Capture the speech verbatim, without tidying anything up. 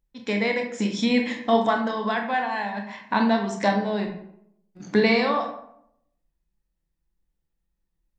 y querer exigir, o cuando Bárbara anda buscando empleo